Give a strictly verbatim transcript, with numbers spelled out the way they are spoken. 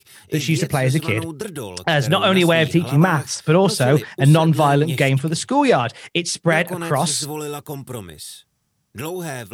that she used to play as a kid, as not only a way of teaching maths, but also a non-violent game for the schoolyard. It spread across